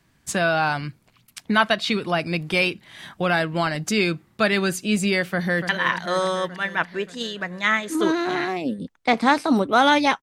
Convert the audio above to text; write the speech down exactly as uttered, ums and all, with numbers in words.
So, um, not that she would like negate what I'd want to do, but it was easier for her to นั่นแหละเออมันแบบวิธีมันง่ายสุดไงแต่ถ้าสมมติว่าเราอยาก